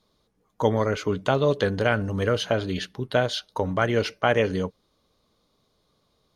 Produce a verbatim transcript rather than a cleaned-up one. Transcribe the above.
Como resultado, tendrán numerosas disputas con varios pares de oponentes.